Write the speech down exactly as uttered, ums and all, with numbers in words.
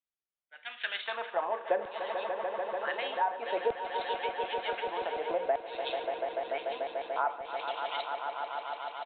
प्रथम सेमेस्टर में प्रमोट कर भले ही आपके सेकंड सब्जेक्ट में आप